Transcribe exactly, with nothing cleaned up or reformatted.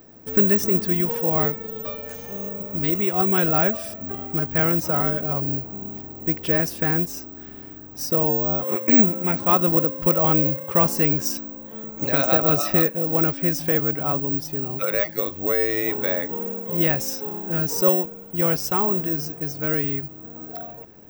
I've been listening to you for maybe all my life. My parents are um, big jazz fans, so uh, my father would have put on Crossings because uh, that was his, uh, one of his favorite albums, you know. Oh, that goes way back. Yes. Uh, so your sound is, is very